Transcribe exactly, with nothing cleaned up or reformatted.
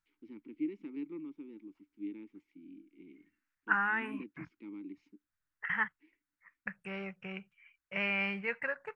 O sea, ¿prefieres saberlo o no saberlo si estuvieras así eh, Ay, de tus cabales? ajá, ok, ok. Eh, yo creo que